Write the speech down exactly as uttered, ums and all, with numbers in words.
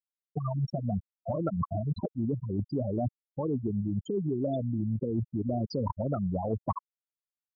擔心啊，可能喺七月一號之後咧，我哋仍然需要咧面對住咧，即係可能有白